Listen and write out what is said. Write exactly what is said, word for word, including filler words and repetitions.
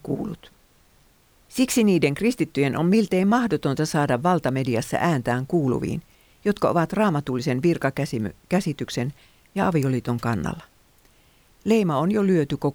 kuullut. Siksi niiden kristittyjen on miltei mahdotonta saada valtamediassa ääntään kuuluviin, jotka ovat raamatullisen virkakäsityksen ja avioliiton kannalla. Leima on jo lyöty koko